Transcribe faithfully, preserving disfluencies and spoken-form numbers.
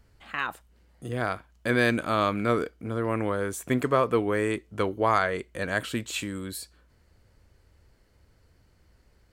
have. Yeah. And then um, another another one was think about the way the why and actually choose